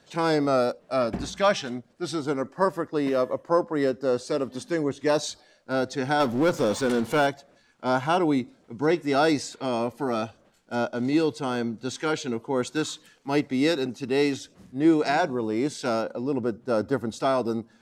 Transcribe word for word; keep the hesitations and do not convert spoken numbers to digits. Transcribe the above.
time uh, uh, discussion, this is a perfectly uh, appropriate uh, set of distinguished guests uh, to have with us. And in fact, uh, how do we break the ice uh, for a, a mealtime discussion? Of course, this might be it in today's new ad release, uh, a little bit uh, different style than